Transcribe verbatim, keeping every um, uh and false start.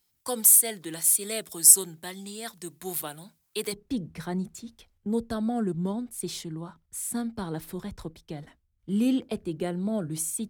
comme celle de la célèbre zone balnéaire de Beauvallon, et des pics granitiques, notamment le Morne séchelois, ceint par la forêt tropicale. L'île est également le site